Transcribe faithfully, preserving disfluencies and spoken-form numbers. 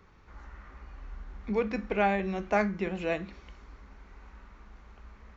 вот и правильно так держать